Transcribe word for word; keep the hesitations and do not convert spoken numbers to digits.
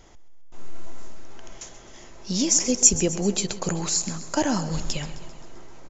если тебе будет грустно караоке